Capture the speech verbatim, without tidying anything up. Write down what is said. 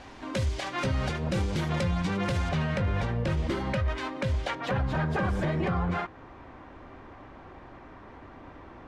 Cha cha cha, señor.